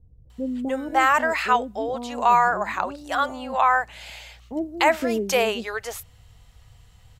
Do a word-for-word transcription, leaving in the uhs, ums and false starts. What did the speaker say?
No matter how old you are or how young you are, every day you're just